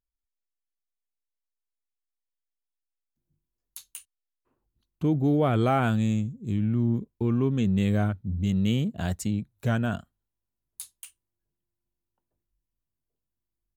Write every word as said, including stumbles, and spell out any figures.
Togo wà láàrin ìlú olómìnira Benin àti Ghana.